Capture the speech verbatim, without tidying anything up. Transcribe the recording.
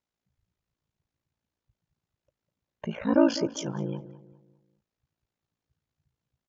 Ты хороший человек.